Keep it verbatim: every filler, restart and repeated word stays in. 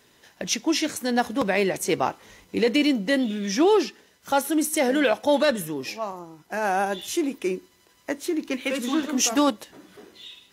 هادشي كلشي خصنا ناخذوه بعين الاعتبار. الا دايرين الذنب بجوج خاصهم يستاهلوا العقوبه بزوج. اه هادشي اللي كاين، هادشي اللي كاين حيت بجوج مشدود.